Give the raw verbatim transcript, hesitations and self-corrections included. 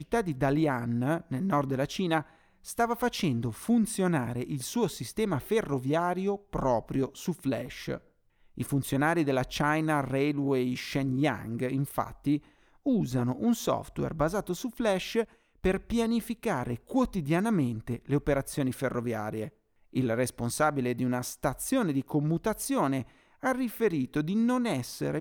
città di Dalian, nel nord della Cina, stava facendo funzionare il suo sistema ferroviario proprio su Flash. I funzionari della China Railway Shenyang, infatti, usano un software basato su Flash per pianificare quotidianamente le operazioni ferroviarie. Il responsabile di una stazione di commutazione ha riferito di non essere